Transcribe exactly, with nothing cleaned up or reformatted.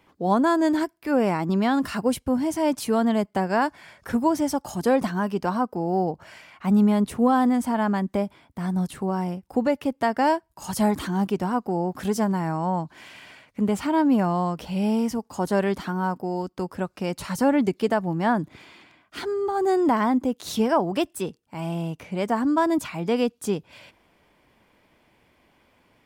원하는 학교에 아니면 가고 싶은 회사에 지원을 했다가 그곳에서 거절당하기도 하고 아니면 좋아하는 사람한테 나 너 좋아해 고백했다가 거절당하기도 하고 그러잖아요. 근데 사람이요 계속 거절을 당하고 또 그렇게 좌절을 느끼다 보면 한 번은 나한테 기회가 오겠지. 에이 그래도 한 번은 잘 되겠지.